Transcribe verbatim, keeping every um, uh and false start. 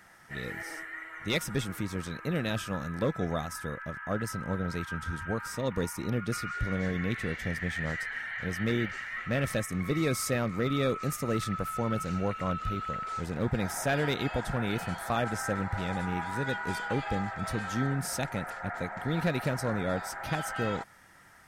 It is. The exhibition features an international and local roster of artists and organizations whose work celebrates the interdisciplinary nature of transmission arts and is made manifest in video, sound, radio, installation, performance, and work on paper. There's an opening Saturday, April twenty-eighth from five to seven p.m., and the exhibit is open until June second at the Greene County Council on the Arts, Catskill